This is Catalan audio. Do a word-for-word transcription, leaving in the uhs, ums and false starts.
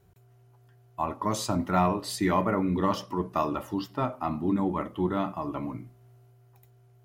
Al cos central s'hi obre un gros portal de fusta amb una obertura al damunt.